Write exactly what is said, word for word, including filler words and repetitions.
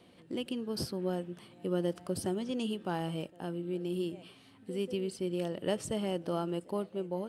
लेकिन वो सुबह इबादत को समझ नहीं पाया है, अभी भी नहीं। जी टीवी सीरियल रब से है दुआ में कोर्ट में बहुत